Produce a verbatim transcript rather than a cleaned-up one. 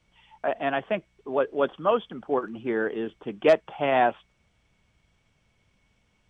And I think what, what's most important here is to get past